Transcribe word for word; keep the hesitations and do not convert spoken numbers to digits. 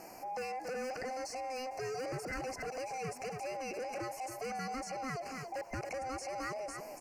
Nacional.